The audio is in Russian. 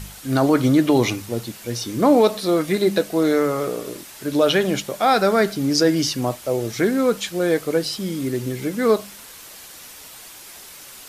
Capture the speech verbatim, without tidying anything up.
налоги не должен платить в России. Ну вот ввели такое предложение, что а давайте независимо от того, живет человек в России или не живет,